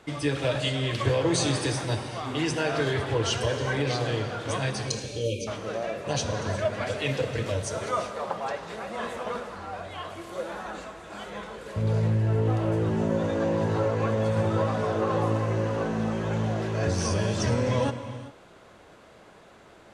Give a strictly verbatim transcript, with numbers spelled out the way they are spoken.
Где-то и в Беларуси, естественно, и знают его и в Польше. Поэтому, если знаете, кто такое, наш проблема, это интерпретация.